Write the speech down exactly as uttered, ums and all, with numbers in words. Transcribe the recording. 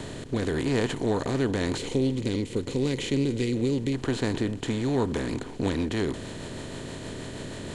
Whether it or other banks hold them for collection, they will be presented to your bank when due.